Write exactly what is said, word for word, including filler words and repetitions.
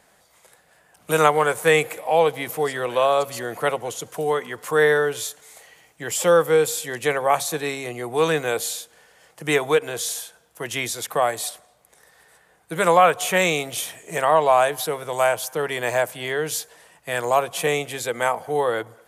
Lynn, I want to thank all of you for your love, your incredible support, your prayers, your service, your generosity, and your willingness to be a witness for Jesus Christ. There's been a lot of change in our lives over the last thirty and a half years, and a lot of changes at Mount Horeb.